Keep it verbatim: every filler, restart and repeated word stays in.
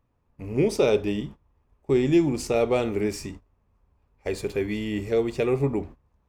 Musa dey koye lewru saban resi hayso tawi hewɓe caloto ɗum